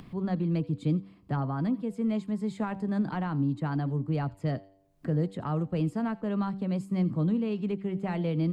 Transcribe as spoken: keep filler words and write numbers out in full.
bulunabilmek için davanın kesinleşmesi şartının aranmayacağına vurgu yaptı. Kılıç, Avrupa İnsan Hakları Mahkemesi'nin konuyla ilgili kriterlerinin